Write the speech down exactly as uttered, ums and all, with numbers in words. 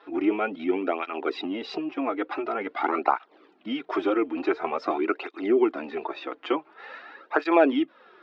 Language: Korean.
우리만 이용당하는 것이니 신중하게 판단하기 바란다. 이 구절을 문제 삼아서 이렇게 의혹을 던진 것이었죠. 하지만 이